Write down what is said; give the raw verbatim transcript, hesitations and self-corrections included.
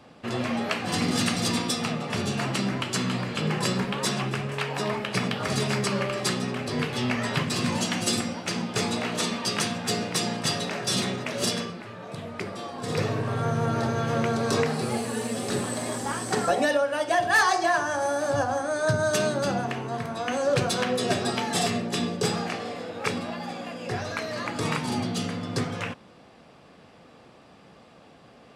Pañuelo raya, raya.